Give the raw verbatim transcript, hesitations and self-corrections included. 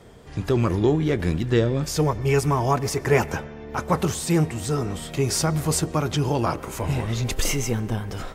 Então Marlowe e a gangue dela... São a mesma ordem secreta. Há quatrocentos anos. Quem sabe você para de enrolar, por favor. É, a gente precisa ir andando.